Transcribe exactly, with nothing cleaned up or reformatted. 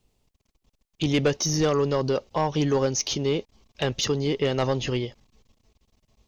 Il est baptisé en l'honneur de Henry Lawrence Kinney, un pionnier et un aventurier.